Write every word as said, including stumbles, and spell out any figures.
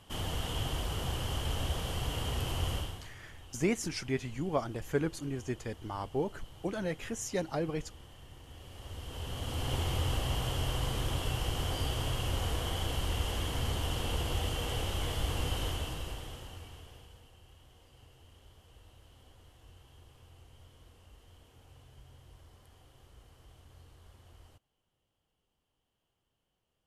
Seetzen studierte Jura an der Philipps-Universität Marburg und an der Christian-Albrechts